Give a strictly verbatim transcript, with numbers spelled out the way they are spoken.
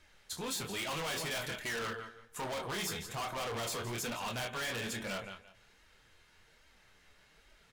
exclusively. Otherwise, he'd have to appear for what reasons? Talk about a wrestler who isn't on that brand and isn't going to